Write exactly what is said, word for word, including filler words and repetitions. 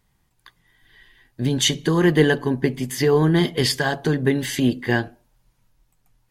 Vincitore della competizione è stato il Benfica.